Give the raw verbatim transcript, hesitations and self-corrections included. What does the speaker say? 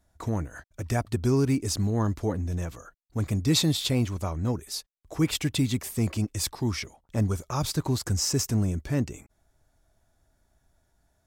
Corner, adaptability is more important than ever. When conditions change without notice, quick strategic thinking is crucial. And with obstacles consistently impending,